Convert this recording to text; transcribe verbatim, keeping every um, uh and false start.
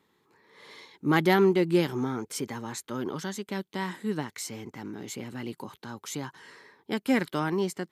Madame de Guermantes sitä vastoin osasi käyttää hyväkseen tämmöisiä välikohtauksia ja kertoa niistä